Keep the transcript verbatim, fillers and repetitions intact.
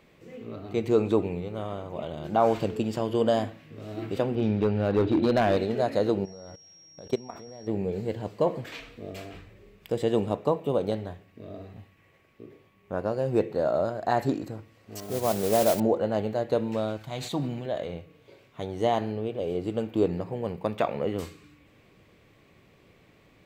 Vâng. Thì thường dùng như là gọi là đau thần kinh sau zona. Vâng. Thì trong trình đường điều trị như này thì chúng ta sẽ dùng trên mặt, chúng ta dùng những huyệt hợp cốc. Vâng. Tôi sẽ dùng hợp cốc cho bệnh nhân này. Vâng. Và các cái huyệt ở A thị thôi. Vâng. Chứ còn giai đoạn muộn này chúng ta châm thái sung với lại hành gian với lại dương đăng tuyền nó không còn quan trọng nữa rồi.